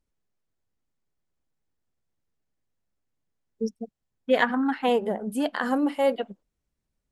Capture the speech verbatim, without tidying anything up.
بالظبط. دي اهم حاجة، دي اهم حاجة.